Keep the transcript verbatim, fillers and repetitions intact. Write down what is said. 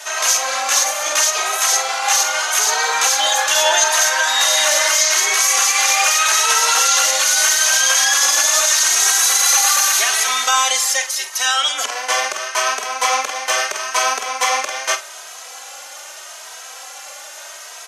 Sexy, tell them.